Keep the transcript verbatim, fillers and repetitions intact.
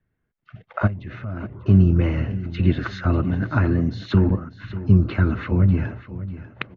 I defy any man to get a Solomon Island sore in California.